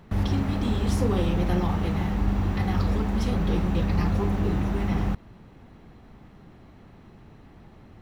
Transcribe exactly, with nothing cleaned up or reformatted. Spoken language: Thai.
คิดไม่ดีซวยไปตลอดเลยนะอนาคตไม่ใช่ของตัวเองคนเดียวอนาคตคนอื่นด้วยนะ